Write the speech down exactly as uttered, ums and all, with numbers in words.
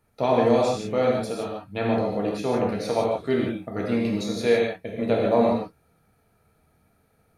Taavi Aas on juba öelnud seda, nemad on koalitsioonideks avatud küll, aga tingimus on see, et midagi lammub.